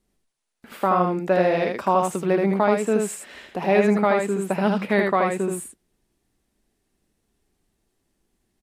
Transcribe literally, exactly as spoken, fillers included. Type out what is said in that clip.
from the cost of living crisis, the housing crisis, the healthcare crisis.